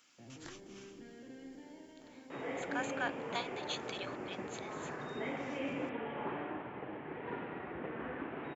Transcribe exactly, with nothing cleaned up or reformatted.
Сказка «Тайна четырех принцесс».